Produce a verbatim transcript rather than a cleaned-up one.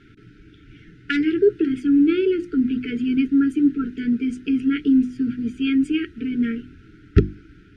A largo plazo, una de las complicaciones más importantes es la insuficiencia renal.